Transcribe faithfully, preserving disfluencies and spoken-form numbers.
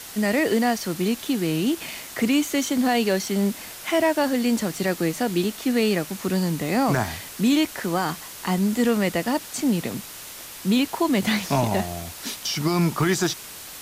하나를 은하수 밀키웨이, 그리스 신화의 여신 헤라가 흘린 저지라고 해서 밀키웨이라고 부르는데요. 네. 밀크와 안드로메다가 합친 이름 밀코메다입니다. 어, 지금 그리스